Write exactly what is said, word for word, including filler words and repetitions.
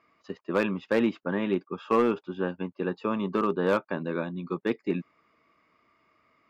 tehti valmis välispaneelid koos soojustuse, ventilatsiooni, torude ja akendega ning objektil